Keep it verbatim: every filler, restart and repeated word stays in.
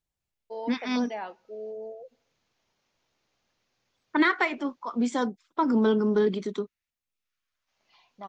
Oh, sebel Mm-mm. deh aku. Kenapa itu kok bisa apa gembel-gembel gitu tuh? Nah,